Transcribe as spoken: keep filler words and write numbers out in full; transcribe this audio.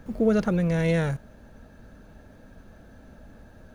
กูว่าจะทำยังไงอ่ะ